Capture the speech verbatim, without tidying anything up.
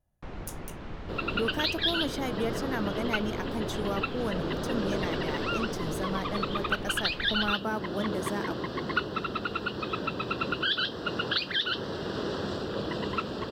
Doka ta goma sha biyar tana magana ne akan cewa kowane mutum yana da 'yancin zama ɗan wata ƙasar kuma babu wanda za a